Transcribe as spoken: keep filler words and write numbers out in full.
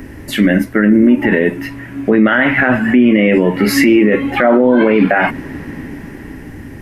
instruments permitted it, we might have been able to see the trouble way back.